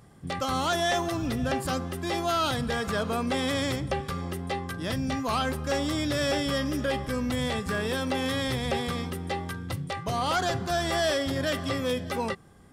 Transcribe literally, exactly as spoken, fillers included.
தாயே உந்தன் சக்தி வாய்ந்த ஜபமே என் வாழ்க்கையிலே என்றைக்குமே ஜெயமே பாரத்தையே இறக்கி வைக்கும்